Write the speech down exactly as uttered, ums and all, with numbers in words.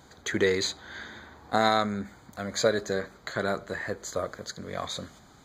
two days. Um, I'm excited to cut out the headstock. That's going to be awesome.